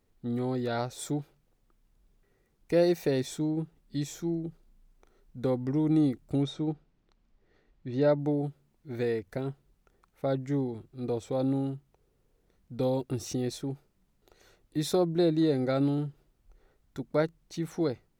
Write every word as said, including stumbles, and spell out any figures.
nyo yasu keifersu isu dobluni kunsu viabo vekan fajo ndosowanu do nsiesu iso blelie nganu tukpa chifue